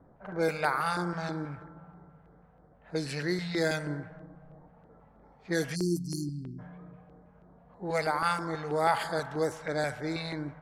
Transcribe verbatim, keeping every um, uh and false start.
قبل عاما هجريا جديد هو العام الواحد والثلاثين